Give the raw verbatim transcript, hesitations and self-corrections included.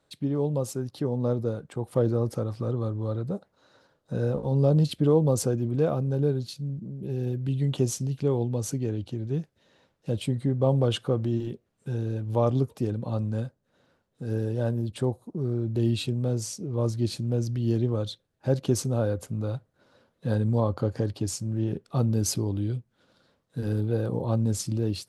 hiçbiri olmasaydı, ki onlar da çok faydalı tarafları var bu arada. Ee, onların hiçbiri olmasaydı bile anneler için e, bir gün kesinlikle olması gerekirdi. Ya çünkü bambaşka bir e, varlık diyelim anne. Ee, yani çok e, değişilmez, vazgeçilmez bir yeri var. Herkesin hayatında. Yani muhakkak herkesin bir annesi oluyor. Ee, ve o annesiyle işte